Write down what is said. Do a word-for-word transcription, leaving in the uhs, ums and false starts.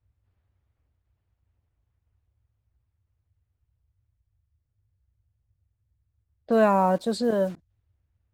对啊，就是